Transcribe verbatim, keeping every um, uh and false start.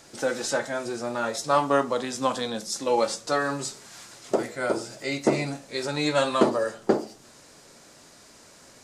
thirty seconds is a nice number, but it's not in its lowest terms, because eighteen is an even number.